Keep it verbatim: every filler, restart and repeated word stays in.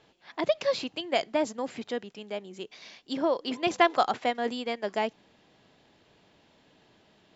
I think cause she think that there's no future between them is it 以后 if next time got a family then the guy